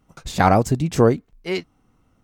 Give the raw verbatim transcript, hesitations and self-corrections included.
Shout out to Detroit. It